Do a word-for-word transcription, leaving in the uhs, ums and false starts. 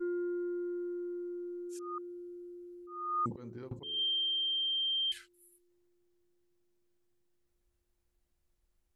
cincuenta y dos.